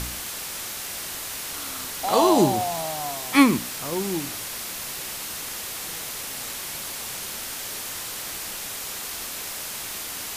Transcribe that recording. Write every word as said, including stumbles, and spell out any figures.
Oh. Mm. Oh.